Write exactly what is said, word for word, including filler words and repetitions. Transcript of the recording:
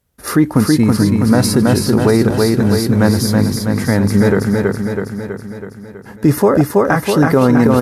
Frequencies, Frequencies and messages, messages await await in this menacing transmitter. Before, before actually going into